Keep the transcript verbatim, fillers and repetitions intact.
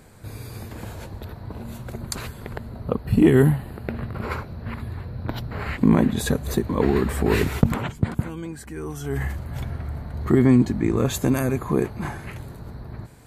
Up here, you might just have to take my word for it. My filming skills are proving to be less than adequate.